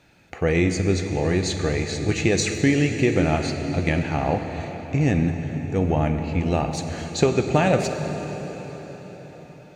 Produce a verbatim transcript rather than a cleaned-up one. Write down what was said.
Praise of his glorious grace, which he has freely given us, again how? In the one he loves. So the plan of